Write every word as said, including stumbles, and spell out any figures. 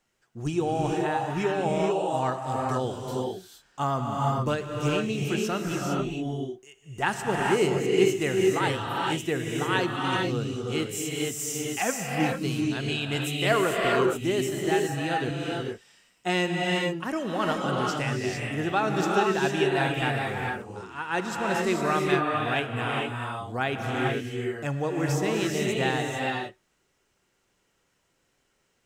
We all have, we all are adults. Um, but gaming for some people, that's what it is. It's their life. It's their livelihood. It's it's everything. I mean, it's therapy. It's this, it's that, and the other. And, and I don't want to understand that, because if I understood it, I'd be in that category. I, I just want to stay where I'm at right now, right here. And what we're saying is that